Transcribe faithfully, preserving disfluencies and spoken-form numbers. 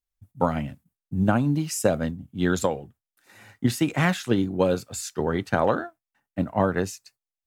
Bryant, ninety-seven years old. You see, Ashley was a storyteller, an artist,